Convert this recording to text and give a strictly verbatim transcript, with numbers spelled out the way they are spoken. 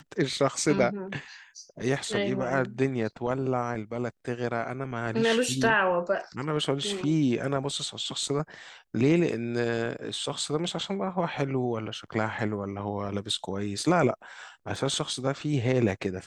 الشخص ده مهم. يحصل ايه بقى؟ ايوه، الدنيا تولع، البلد تغرق، انا ماليش ملوش فيه. دعوة بقى. انا مش ماليش مم. فيه، انا باصص على الشخص ده. ليه؟ لان الشخص ده مش عشان بقى هو حلو ولا شكلها حلو ولا هو لابس كويس، لا لا، عشان الشخص ده فيه هالة كده.